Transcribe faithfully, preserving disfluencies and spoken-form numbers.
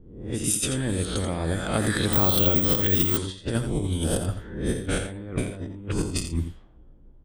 L'edizione elettorale ha decretato la vittoria di Russia unita.